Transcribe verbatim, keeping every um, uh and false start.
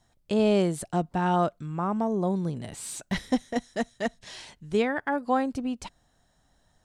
is about mama loneliness. There are going to be times